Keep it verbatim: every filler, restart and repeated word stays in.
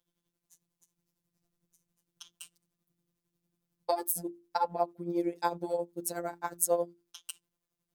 Otu agbakwunyere abụọ pụtara atọ.